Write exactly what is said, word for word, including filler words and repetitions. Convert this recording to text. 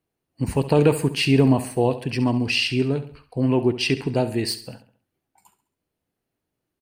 Um fotógrafo tira uma foto de uma mochila com o logotipo da Vespa.